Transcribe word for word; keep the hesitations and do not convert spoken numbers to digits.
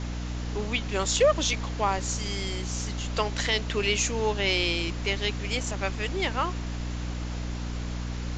Oui, bien sûr, j'y crois. Si, si tu t'entraînes tous les jours et t'es régulier, ça va venir, hein.